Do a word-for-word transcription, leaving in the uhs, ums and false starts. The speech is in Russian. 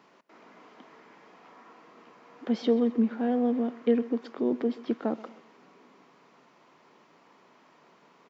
Поселок Михайлова Иркутской области как